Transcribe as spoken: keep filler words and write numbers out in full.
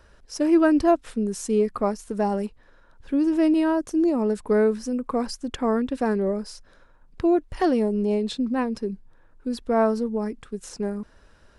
So he went up from the sea across the valley, through the vineyards and the olive groves, and across the torrent of Anauros, toward Pelion the ancient mountain, whose brows are white with snow.